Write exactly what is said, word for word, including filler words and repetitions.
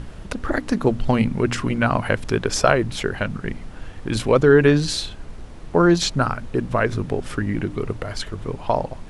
The practical point which we now have to decide, Sir Henry, is whether it is or is not advisable for you to go to Baskerville Hall.